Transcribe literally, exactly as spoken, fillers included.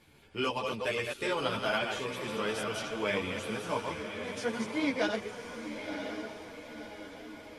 Λόγω των τελευταίων αναταράξεων στις ροές ρωσικού αερίου στην Ευρώπη, εξοχιστήκαν